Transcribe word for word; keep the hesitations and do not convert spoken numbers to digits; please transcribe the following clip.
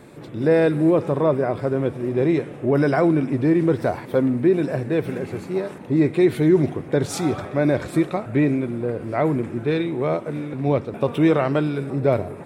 لا المواطن راضي على الخدمات الإدارية ولا العون الإداري مرتاح. فمن بين الأهداف الأساسية هي كيف يمكن ترسيخ مناخ ثقة بين العون الإداري والمواطن، تطوير عمل الإدارة.